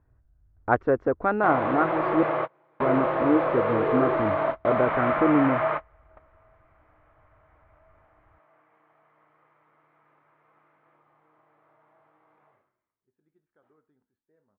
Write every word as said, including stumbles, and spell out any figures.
Atrete kwana na hoso wana yete benkumatu oda kanko ni mu esse liquidificador tem um sistema